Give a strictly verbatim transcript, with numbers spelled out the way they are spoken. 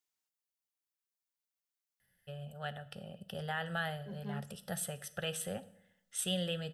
Eh, bueno, que, que el alma de- del artista se exprese sin límites